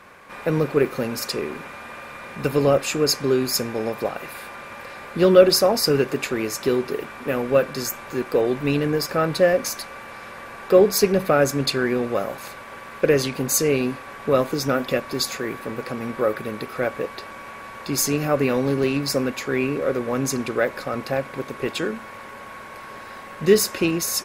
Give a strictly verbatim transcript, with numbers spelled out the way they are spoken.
And look what it clings to. The voluptuous blue symbol of life. You'll notice also that the tree is gilded. Now, what does the gold mean in this context? Gold signifies material wealth. But as you can see, wealth has not kept this tree from becoming broken and decrepit. Do you see how the only leaves on the tree are the ones in direct contact with the picture? This piece